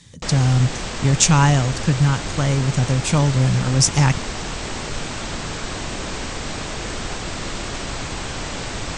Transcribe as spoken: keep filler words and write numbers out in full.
that um, your child could not play with other children or was act